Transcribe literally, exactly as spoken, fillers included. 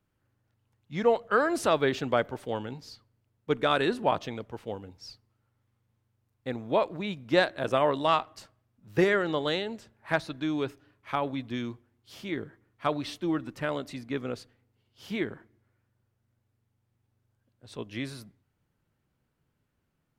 You don't earn salvation by performance, but God is watching the performance. And what we get as our lot there in the land has to do with how we do here, how we steward the talents he's given us here. And so Jesus